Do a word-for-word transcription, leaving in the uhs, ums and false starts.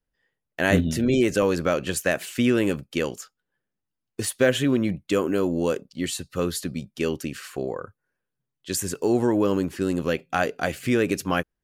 And I, mm-hmm. to me, it's always about just that feeling of guilt, especially when you don't know what you're supposed to be guilty for. Just this overwhelming feeling of like, I, I feel like it's my